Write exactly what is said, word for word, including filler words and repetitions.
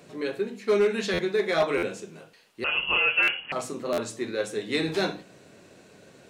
hakimiyyətini könüllü şəkildə qəbul eləsinlər. Sarsıntılar istəyirlərsə, yenidən